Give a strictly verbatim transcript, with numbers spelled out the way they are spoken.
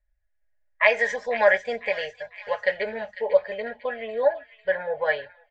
عايزه اشوفه مرتين تلاتة واكلمهم واكلمه كل يوم بالموبايل.